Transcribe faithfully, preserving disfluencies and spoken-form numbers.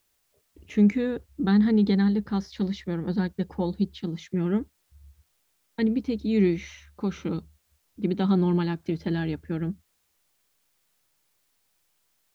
Çünkü ben hani genelde kas çalışmıyorum. Özellikle kol hiç çalışmıyorum. Hani bir tek yürüyüş, koşu gibi daha normal aktiviteler yapıyorum.